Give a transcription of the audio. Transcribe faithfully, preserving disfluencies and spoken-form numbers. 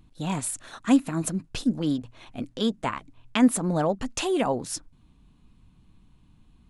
Yes, I found some pigweed and ate that, and some little potatoes.